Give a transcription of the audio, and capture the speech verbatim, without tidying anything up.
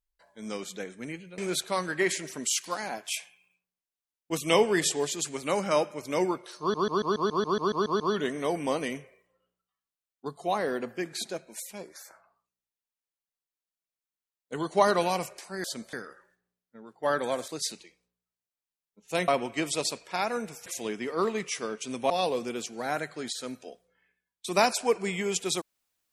in those days. We needed this congregation from scratch, with no resources, with no help, with no recruiting, no money, required a big step of faith. It required a lot of prayer and prayer. It required a lot of simplicity. The Bible gives us a pattern to thankfully the early church and the follow that is radically simple. So that's what we used as a